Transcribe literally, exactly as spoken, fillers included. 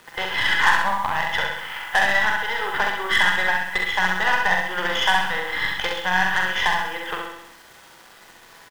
فرما خواهد شد. هفته روزهای دوشنبه و سه‌شنبه در جنوب شرق کشور همین شرایط رو